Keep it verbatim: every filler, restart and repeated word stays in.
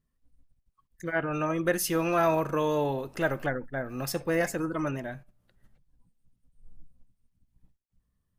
Claro, no inversión, ahorro. Claro, claro, claro. No se puede hacer de otra manera.